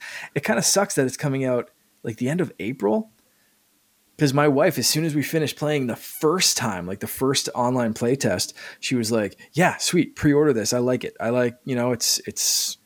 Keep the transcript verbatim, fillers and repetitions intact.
It kind of sucks that it's coming out like the end of April. Because my wife, as soon as we finished playing the first time, like the first online play test, she was like, yeah, sweet, pre-order this. I like it. I like, you know, it's, it's,